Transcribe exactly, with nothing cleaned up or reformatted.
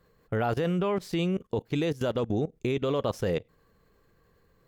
ৰাজেন্দৰ সিং, অখিলেশ যাদৱো এই দলত আছে।